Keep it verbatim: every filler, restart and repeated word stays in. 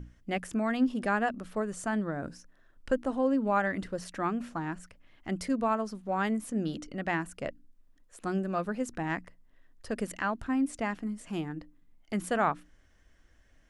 Next morning he got up before the sun rose, put the holy water into a strong flask, and two bottles of wine and some meat in a basket, slung them over his back, took his alpine staff in his hand, and set off.